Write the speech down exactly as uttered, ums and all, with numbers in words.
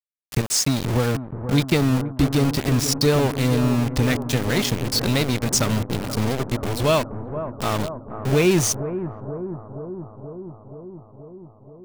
can see, where we can begin to instill in the next generations, and maybe even some, you know, some older people as well, um, ways